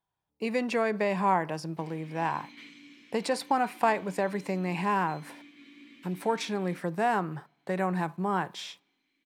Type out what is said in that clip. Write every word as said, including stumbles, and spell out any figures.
Even Joy Behar doesn't believe that. They just want to fight with everything they have. Unfortunately for them, they don't have much.